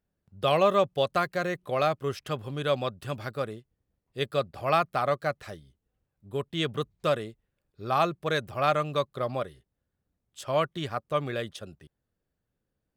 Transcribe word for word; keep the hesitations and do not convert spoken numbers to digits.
ଦଳର ପତାକାରେ କଳା ପୃଷ୍ଠଭୂମିର ମଧ୍ୟଭାଗରେ ଏକ ଧଳା ତାରକା ଥାଇ ଗୋଟିଏ ବୃତ୍ତରେ ଲାଲ ପରେ ଧଳା ରଙ୍ଗ କ୍ରମରେ ଛଅଟି ହାତ ମିଳାଇଛନ୍ତି ।